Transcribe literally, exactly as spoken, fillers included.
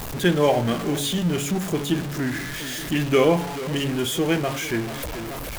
Sont énormes, aussi ne souffre-t-il plus. Il dort, mais il ne saurait marcher.